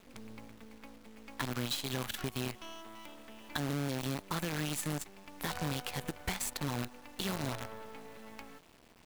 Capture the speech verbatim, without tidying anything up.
and when she loved with you, and the million other reasons that make her the best mum, your mum.